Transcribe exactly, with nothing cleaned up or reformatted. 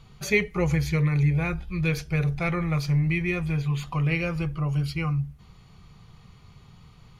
y profesionalidad despertaron las envidias de sus colegas de profesión.